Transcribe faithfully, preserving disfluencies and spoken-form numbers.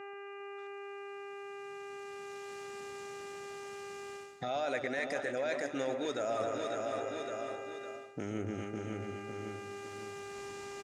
اه لكن هي كانت الهوايه كانت موجوده اه